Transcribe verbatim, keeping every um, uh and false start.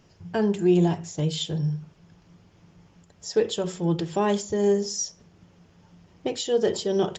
and relaxation. Switch off all devices. Make sure that you're not